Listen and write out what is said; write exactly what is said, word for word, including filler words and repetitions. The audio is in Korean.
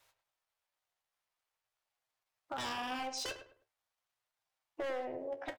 아, 십? 음, 그